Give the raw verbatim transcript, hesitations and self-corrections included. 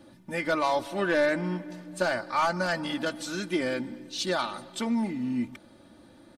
那个老妇人在阿难尼的指点下，终于